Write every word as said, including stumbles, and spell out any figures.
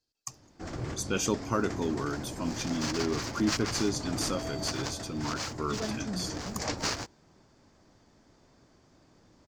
Special particle words function in lieu of prefixes and suffixes to mark verb tense.